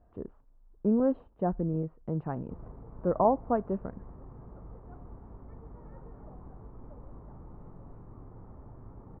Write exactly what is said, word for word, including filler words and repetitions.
English, Japanese, and Chinese. They're all quite different.